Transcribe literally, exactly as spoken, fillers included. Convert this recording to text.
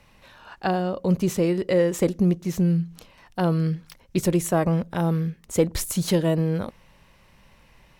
äh, und die sel- äh, selten mit diesem, ähm, wie soll ich sagen, ähm, selbstsicheren